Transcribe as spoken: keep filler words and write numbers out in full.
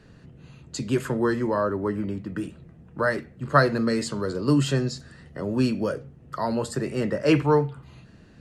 to get from where you are to where you need to be, right? You probably done made some resolutions, and we, what, almost to the end of April.